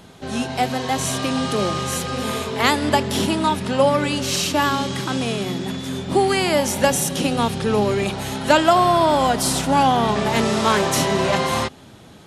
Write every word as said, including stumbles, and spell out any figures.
ye everlasting doors, and the King of glory shall come in. Who is this King of glory? The Lord strong and mighty,